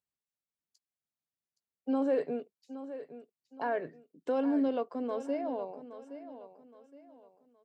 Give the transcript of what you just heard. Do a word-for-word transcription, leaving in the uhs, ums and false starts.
No sé, mm, no sé, mm, a ver, ¿todo el a mundo ver, lo ¿todo el conoce mundo lo o...? conoce o lo conoce o lo conoce?